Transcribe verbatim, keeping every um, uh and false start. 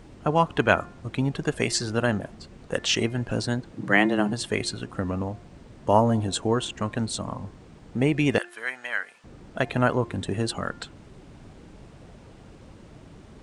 I walked about, looking into the faces that I met. That shaven peasant, branded on his face as a criminal, bawling his hoarse, drunken song. Maybe that very Mary. I cannot look into his heart.